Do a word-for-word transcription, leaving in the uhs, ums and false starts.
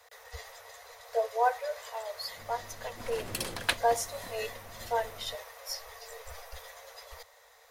The wardrobe house once contained custom-made furnishings.